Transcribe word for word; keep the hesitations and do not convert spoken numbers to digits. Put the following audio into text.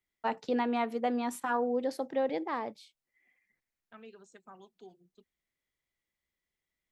aqui na minha vida, a minha saúde, eu sou prioridade. Amiga, você falou tudo.